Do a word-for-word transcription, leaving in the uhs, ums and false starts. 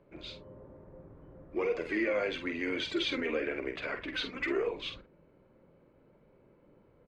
One of the V Is we use to simulate enemy tactics in the drills.